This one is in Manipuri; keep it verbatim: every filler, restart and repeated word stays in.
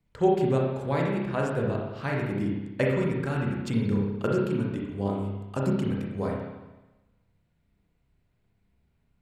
ꯊꯣꯛꯈꯤꯕ ꯈ꯭ꯋꯥꯏꯗꯒꯤ ꯊꯥꯖꯗꯕ ꯍꯥꯏꯔꯒꯗꯤ ꯑꯩꯈꯣꯏꯅ ꯀꯥꯔꯤꯕ ꯆꯤꯡꯗꯣ ꯑꯗꯨꯛꯀꯤ ꯃꯇꯤꯛ ꯋꯥꯡꯉꯤ, ꯑꯗꯨꯛꯀꯤ ꯃꯇꯤꯛ ꯋꯥꯏ꯫